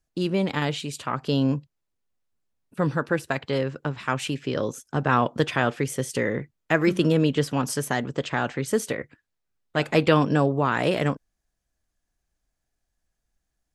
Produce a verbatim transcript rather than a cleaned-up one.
even as she's talking from her perspective of how she feels about the child-free sister, everything mm-hmm. in me just wants to side with the child-free sister. Like, I don't know why. I don't